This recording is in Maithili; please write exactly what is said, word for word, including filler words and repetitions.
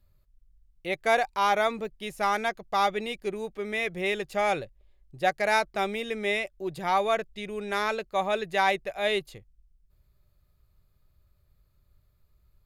एकर आरम्भ किसानक पाबनिक रूपमे भेल छल जकरा तमिलमे उझावर तिरुनाल कहल जाइत अछि।